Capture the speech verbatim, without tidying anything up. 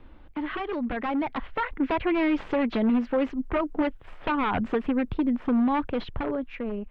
At Heidelberg, I met a fat veterinary surgeon whose voice broke with sobs as he repeated some mawkish poetry.